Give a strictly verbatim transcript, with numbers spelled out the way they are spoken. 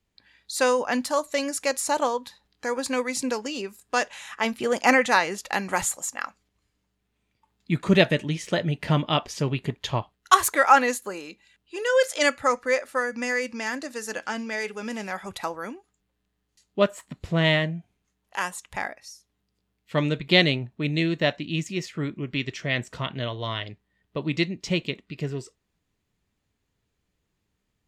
So until things get settled, there was no reason to leave, but I'm feeling energized and restless now. You could have at least let me come up so we could talk. Oscar, honestly, you know it's inappropriate for a married man to visit unmarried women in their hotel room? What's the plan? Asked Paris. From the beginning, we knew that the easiest route would be the transcontinental line, but we didn't take it because it was